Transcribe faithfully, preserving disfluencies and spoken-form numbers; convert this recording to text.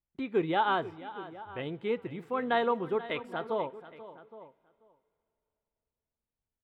T करया आज बँकेत रिफंड आयलो म्हजो टॅक्साचो.